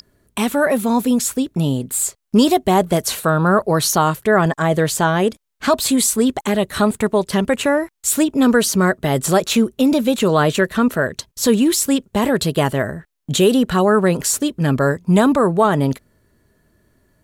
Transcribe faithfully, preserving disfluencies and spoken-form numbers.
Ever-evolving sleep needs. Need a bed that's firmer or softer on either side? Helps you sleep at a comfortable temperature? Sleep Number Smart Beds let you individualize your comfort, so you sleep better together. J D Power ranks Sleep Number number one in